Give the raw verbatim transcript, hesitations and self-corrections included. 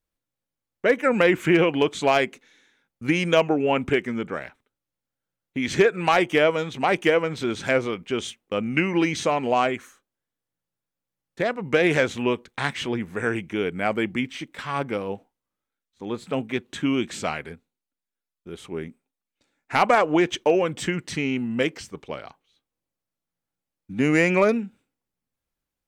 Baker Mayfield looks like the number one pick in the draft. He's hitting Mike Evans. Mike Evans is, has a, just a new lease on life. Tampa Bay has looked actually very good. Now they beat Chicago, so let's don't get too excited this week. How about which oh and two team makes the playoffs? New England,